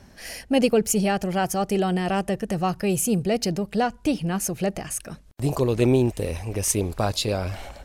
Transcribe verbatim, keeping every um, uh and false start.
Medicul psihiatru Rațu Atilo ne arată câteva căi simple ce duc la tihna sufletească. Dincolo de minte găsim pacea